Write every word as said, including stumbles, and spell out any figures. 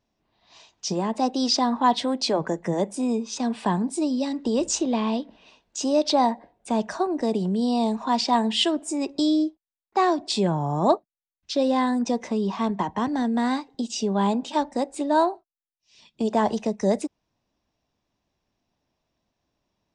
只要在地上画出九个格子，像房子一样叠起来，接着在空格里面画上数字一到九，这样就可以和爸爸妈妈一起玩跳格子咯。遇到一个格子